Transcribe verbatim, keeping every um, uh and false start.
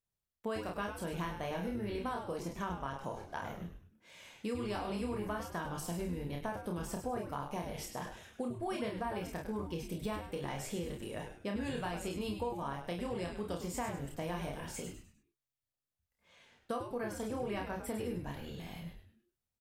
Poika katsoi häntä ja hymyili valkoiset hampaat hohtaen. Julia oli juuri vastaamassa hymyyn ja tarttumassa poikaa kädestä, kun puiden välistä kurkisti jättiläishirviö ja mylväisi niin kovaa, että Julia putosi sängystä ja heräsi. Tokkurassa Julia katseli ympärilleen.